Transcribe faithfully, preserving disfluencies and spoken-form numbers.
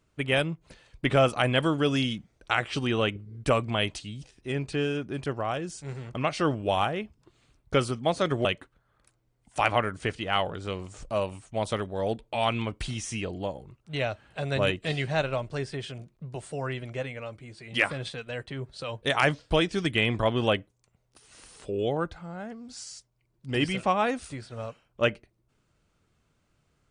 again, because I never really actually like dug my teeth into into Rise. Mm-hmm. I'm not sure why, because with Monster Hunter, like five hundred fifty hours of of Monster Hunter World on my P C alone. Yeah, and then like, and you had it on PlayStation before even getting it on P C. And yeah, you finished it there too. So yeah, I've played through the game probably like four times, maybe decent, five. Decent amount. Like